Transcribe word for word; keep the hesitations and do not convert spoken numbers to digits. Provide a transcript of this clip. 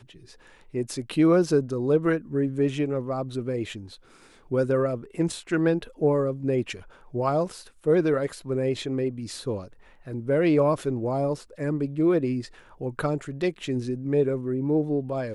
It secures a deliberate revision of observations, whether of instrument or of nature, whilst further explanation may be sought, and very often whilst ambiguities or contradictions admit of removal by a